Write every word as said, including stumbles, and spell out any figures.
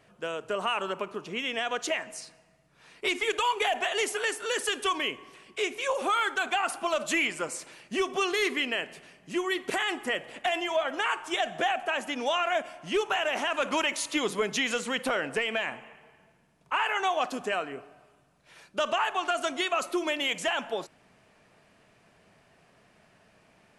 the tâlharul de pe cruce. He didn't have a chance. If you don't get that, listen, listen, listen to me. If you heard the gospel of Jesus, you believe in it, you repented, and you are not yet baptized in water, you better have a good excuse when Jesus returns. Amen. I don't know what to tell you. The Bible doesn't give us too many examples.